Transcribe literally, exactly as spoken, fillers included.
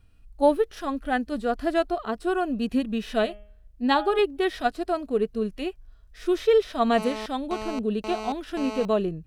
Covid সংক্রান্ত যথাযথ আচরণবিধির বিষয়ে নাগরিকদের সচেতন করে তুলতে সুশীল সমাজের সংগঠনগুলিকে অংশ নিতে বলেন।